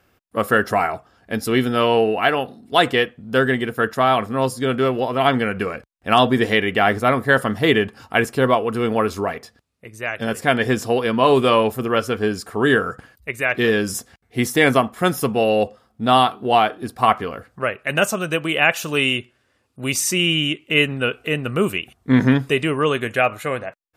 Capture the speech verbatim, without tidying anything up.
a fair trial. And so even though I don't like it, they're going to get a fair trial. And if no one else is going to do it, well, then I'm going to do it. And I'll be the hated guy because I don't care if I'm hated. I just care about doing what is right. Exactly. And that's kind of his whole M O, though, for the rest of his career. Exactly. Is he stands on principle, not what is popular. Right. And that's something that we actually we see in the in the movie. Mm-hmm. They do a really good job of showing that.